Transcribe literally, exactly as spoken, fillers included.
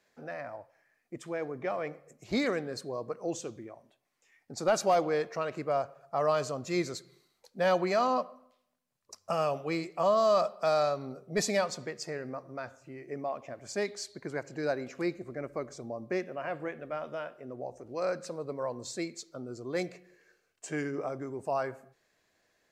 Now, it's where we're going here in this world, but also beyond. And so that's why we're trying to keep our, our eyes on Jesus. Now, we are um, we are um, missing out some bits here in Matthew, in Mark chapter six, because we have to do that each week if we're going to focus on one bit. And I have written about that in the Watford Word. Some of them are on the seats, and there's a link to uh, Google Five.